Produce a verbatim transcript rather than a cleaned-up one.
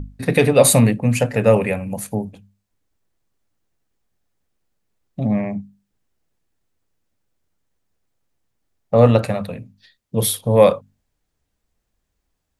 كده كده أصلا بيكون بشكل دوري يعني المفروض. مم. أقول لك أنا طيب. بص هو